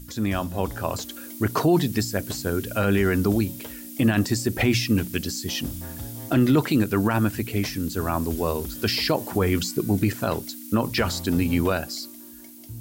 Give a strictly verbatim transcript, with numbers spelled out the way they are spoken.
in the Arm podcast recorded this episode earlier in the week in anticipation of the decision and looking at the ramifications around the world, the shockwaves that will be felt, not just in the U S.